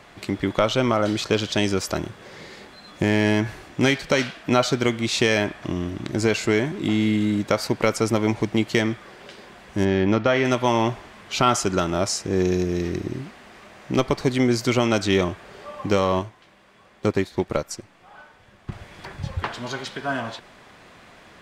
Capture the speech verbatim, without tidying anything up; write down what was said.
takim piłkarzem, ale myślę, że część zostanie. No i tutaj nasze drogi się zeszły i ta współpraca z Nowym Hutnikiem no, daje nową szansę dla nas. No, podchodzimy z dużą nadzieją do, do tej współpracy. Czy może jakieś pytania macie?